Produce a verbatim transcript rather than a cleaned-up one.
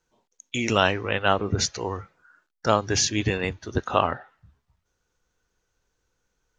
Eli ran out of the store, down the street and into the car.